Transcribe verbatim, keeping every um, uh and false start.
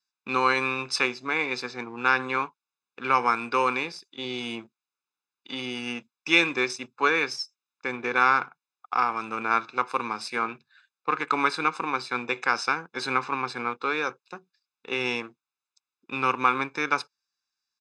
No en seis meses, en un año, lo abandones y y tiendes y puedes tender a a abandonar la formación, porque como es una formación de casa, es una formación autodidacta, eh, normalmente las